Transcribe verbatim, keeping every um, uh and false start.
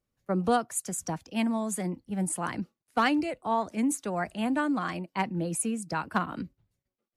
from books to stuffed animals and even slime. Find it all in-store and online at Macy's dot com.